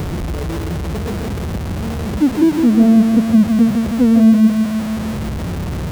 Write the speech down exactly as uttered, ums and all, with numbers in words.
Пожалуйста,